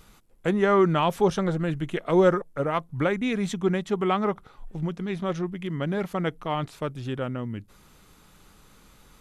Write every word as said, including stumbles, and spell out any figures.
In jou navorsing as 'n mens bietjie ouer raak, bly die risiko net so belangrik of moet 'n mens maar so 'n bietjie minder van 'n kans vat as jy dan nou met